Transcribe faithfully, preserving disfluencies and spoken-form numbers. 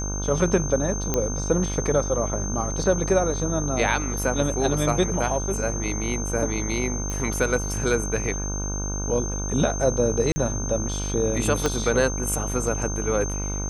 شفرة البنات و... بس انا مش فاكرها صراحة يعني، ما عملتهاش قبل كده علشان يا انا عم سهم انا من... فوق انا من بيت سهم تحت محافظ. سهم يمين سهم يمين مثلث مثلث دايرة. والله لا، ده ده ايه ده ده مش دي شفرة مش البنات لسه حافظها لحد دلوقتي.